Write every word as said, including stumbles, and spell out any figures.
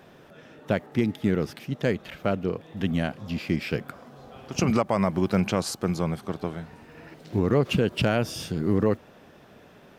tak pięknie rozkwita i trwa do dnia dzisiejszego. To czym dla Pana był ten czas spędzony w Kortowie? Uroczy czas, uroczy